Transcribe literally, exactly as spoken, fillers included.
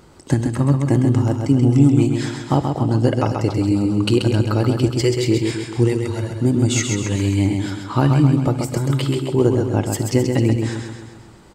तनकवक तन भारतीय मूवियों में आपको नजर आते रहे हैं। उनकी अदाकारी के चर्चे पूरे भारत में मशहूर रहे हैं। हाल ही में पाकिस्तान की एक और अदाकार सज्जद अली